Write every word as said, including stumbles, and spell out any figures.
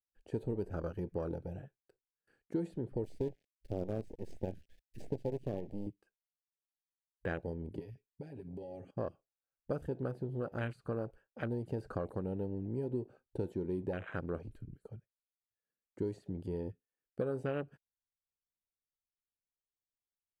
چطور به طبقه بالا برند. جویس میپرسه تا حالا از اسنپ استفاده کردید؟ دربان میگه بله بارها. بعد خدمتتون رو عرض کنم الان یکی از کارکنانمون میاد و تا جلوی در همراهیتون میکنه. جویس میگه به نظرم